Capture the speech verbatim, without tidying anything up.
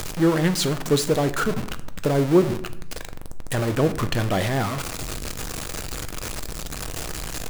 Your answer was that I couldn't, that I wouldn't, and I don't pretend I have.